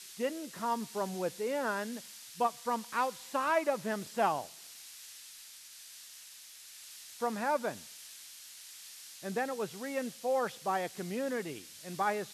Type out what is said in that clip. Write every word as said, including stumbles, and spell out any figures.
didn't come from within, but from outside of himself, from heaven. And then it was reinforced by a community and by his